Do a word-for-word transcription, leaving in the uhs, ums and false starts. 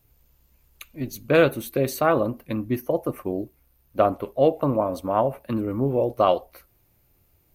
It's better to stay silent and be thoughtful than to open one's mouth and remove all doubt.